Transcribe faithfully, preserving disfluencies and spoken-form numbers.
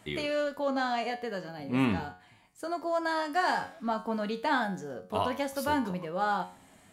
っていうコーナーやってたじゃないですか、うん、そのコーナーが、まあ、このリターンズポッドキャスト番組では